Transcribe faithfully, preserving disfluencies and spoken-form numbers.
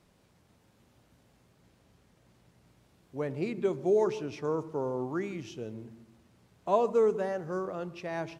when he divorces her for a reason other than her unchastity,